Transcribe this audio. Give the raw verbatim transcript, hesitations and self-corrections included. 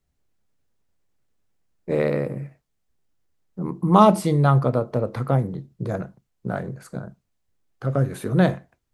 えー、マーチンなんかだったら高いんじゃなないんですかね。高いですよね。